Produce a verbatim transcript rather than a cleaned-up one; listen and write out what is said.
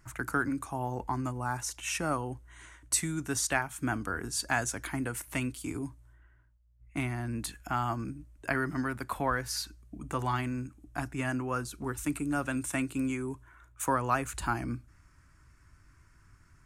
after curtain call on the last show to the staff members as a kind of thank you. And um, I remember the chorus, the line at the end was, "We're thinking of and thanking you for a lifetime."